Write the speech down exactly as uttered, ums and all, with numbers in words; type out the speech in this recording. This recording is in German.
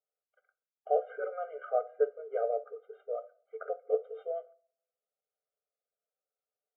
Aufführungen in Fortführenden Java-Prozessoren, Mikroprozessoren,